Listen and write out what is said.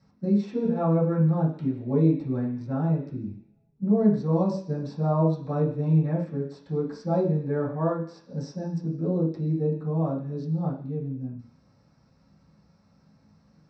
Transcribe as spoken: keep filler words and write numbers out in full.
They should, however, not give way to anxiety, nor exhaust themselves by vain efforts to excite in their hearts a sensibility that God has not given them.